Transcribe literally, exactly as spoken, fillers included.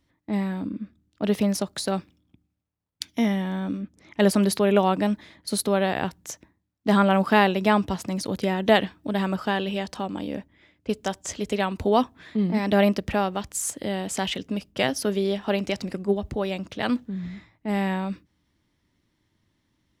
Um, och det finns också, um, eller som det står i lagen, så står det att det handlar om skäliga anpassningsåtgärder. Och det här med skälighet har man ju tittat lite grann på. Mm. Uh, det har inte prövats uh, särskilt mycket, så vi har inte jättemycket att gå på egentligen. Mm. Uh,